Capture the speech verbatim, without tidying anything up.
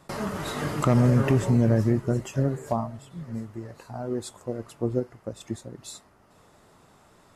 Communities near agricultural farms may be at higher risk for exposure to pesticides.